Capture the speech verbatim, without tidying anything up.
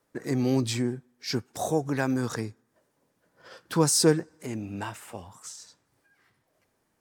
est mon Dieu, je proclamerai. Toi seul es ma force.